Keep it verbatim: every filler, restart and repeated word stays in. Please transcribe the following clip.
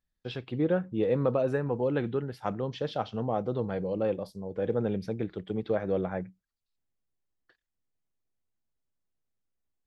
الشاشه الكبيره، يا اما بقى زي ما بقول لك دول نسحب لهم شاشه عشان هم عددهم هيبقى قليل اصلا، هو تقريبا اللي مسجل تلتمية واحد ولا حاجه.